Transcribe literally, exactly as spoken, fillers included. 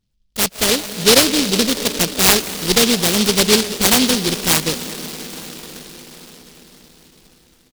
கப்பல் விரைவில் விடுவிக்கப்பட்டால் உதவி வழங்குவதில் தடங்கள் இருக்காது.